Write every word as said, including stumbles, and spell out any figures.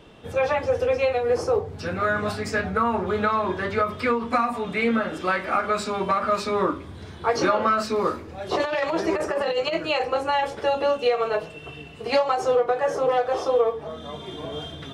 Сражаемся с друзьями в лесу. Then Murslik said, no, we know that you have killed powerful demons like Aghasur, Bakasur, Vyomhasur. Чанурай и Мушлика сказали, нет, нет, мы знаем, что ты убил демонов. Vyomhasura, Bakasura, Aghasuru.